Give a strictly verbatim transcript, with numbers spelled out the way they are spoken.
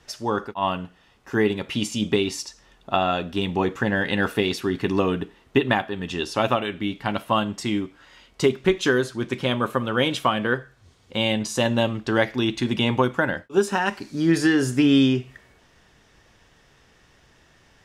work on creating a P C-based uh, Game Boy printer interface where you could load bitmap images. So I thought it would be kind of fun to take pictures with the camera from the rangefinder and send them directly to the Game Boy printer. This hack uses the